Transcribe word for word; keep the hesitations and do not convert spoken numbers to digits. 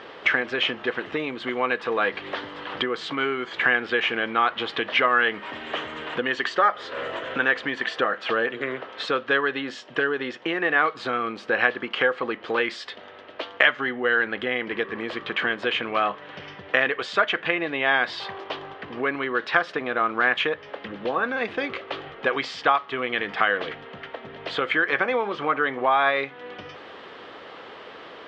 transition different themes, we wanted to like do a smooth transition and not just a jarring, the music stops, the next music starts, right? Mm-hmm. So there were these there were these in and out zones that had to be carefully placed everywhere in the game to get the music to transition well. And it was such a pain in the ass when we were testing it on Ratchet one, I think, that we stopped doing it entirely. So if you're if anyone was wondering why